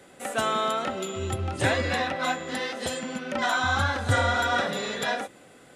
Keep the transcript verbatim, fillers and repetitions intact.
साईं जलपत जिंदा